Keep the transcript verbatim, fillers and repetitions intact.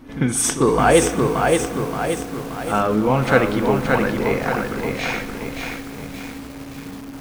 Slide, slide, slide, slide. Uh, we want to try to keep on trying to keep on trying to